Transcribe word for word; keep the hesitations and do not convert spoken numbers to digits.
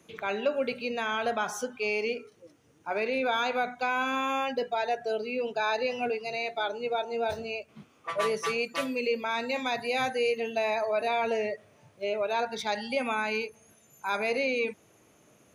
കള്ള് കുടിക്കുന്ന ആൾ ബസ് കയറി അവർ വായി വെക്കാണ്ട് പല തെറിയും കാര്യങ്ങളും ഇങ്ങനെ പറഞ്ഞ് പറഞ്ഞ് പറഞ്ഞ് ഒരു സീറ്റും മില്ലി മാന്യ മര്യാദയിലുള്ള ഒരാൾ ഒരാൾക്ക് ശല്യമായി അവർ